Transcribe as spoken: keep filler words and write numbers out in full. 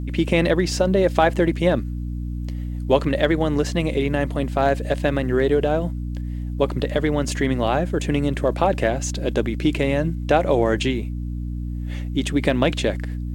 Pecan every Sunday at five thirty p.m. Welcome to everyone listening at eighty-nine point five F M on your radio dial. Welcome to everyone streaming live or tuning into our podcast at W P K N dot org. Each week on Mic Check,